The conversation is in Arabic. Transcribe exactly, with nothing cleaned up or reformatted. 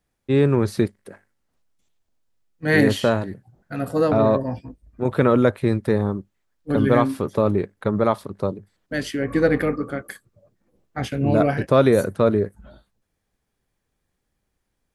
ميتين وستة. هي ماشي. سهلة. هناخدها اه، بالراحة. ممكن اقول لك انت يا عم. قول كان لي بيلعب في هنت. ايطاليا، كان بيلعب في ايطاليا. ماشي، يبقى كده ريكاردو كاكا عشان هو لا، الوحيد. ايطاليا ايطاليا.